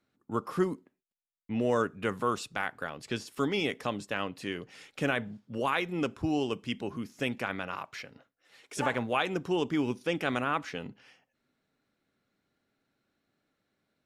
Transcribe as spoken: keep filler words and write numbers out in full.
recruit more diverse backgrounds? Because for me, it comes down to, can I widen the pool of people who think I'm an option? Because yeah. if I can widen the pool of people who think I'm an option,